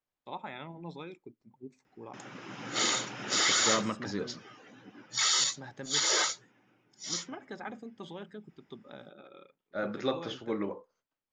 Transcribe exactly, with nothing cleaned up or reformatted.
بصراحة يعني أنا وأنا صغير كنت موهوب في الكورة على فكرة. كنت بتلعب بس ما مركز ايه اهتم اصلا؟ بس ما اهتمتش. مش مركز، عارف أنت صغير كده كنت بتبقى آه، آه، بتطلع اللي هو بتلطش في أنت كله بقى.